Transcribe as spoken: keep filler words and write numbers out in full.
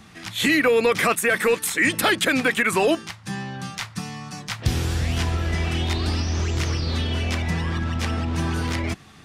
ヒーローの活躍を追体験できるぞ。